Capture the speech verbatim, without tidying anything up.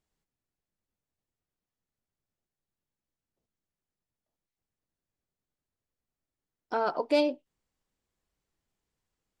Ờ, ok.